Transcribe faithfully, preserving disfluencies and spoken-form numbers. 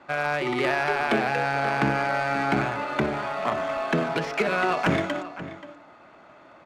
Uh, yeah. Uh, let's go.